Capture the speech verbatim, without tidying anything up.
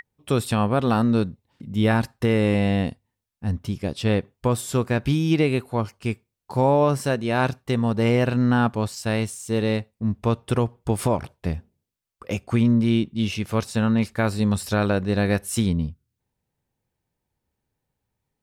Stiamo parlando di arte antica, cioè posso capire che qualche cosa di arte moderna possa essere un po' troppo forte e quindi dici forse non è il caso di mostrarla a dei ragazzini.